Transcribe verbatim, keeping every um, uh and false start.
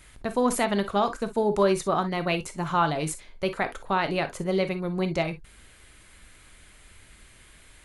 Before seven o'clock, the four boys were on their way to the Harlows. They crept quietly up to the living room window.